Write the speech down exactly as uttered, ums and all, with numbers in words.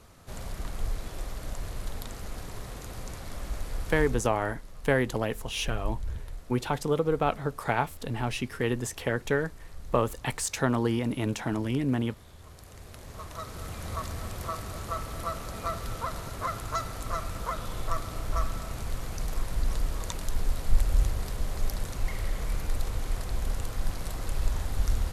Very bizarre, very delightful show. We talked a little bit about her craft and how she created this character, both externally and internally, in many of